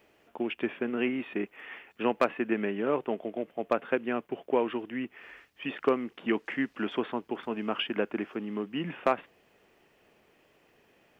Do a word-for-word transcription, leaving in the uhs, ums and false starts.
Coach Stephen Ries et j'en passais des meilleurs. Donc on ne comprend pas très bien pourquoi aujourd'hui Swisscom, qui occupe le soixante pour cent du marché de la téléphonie mobile, fasse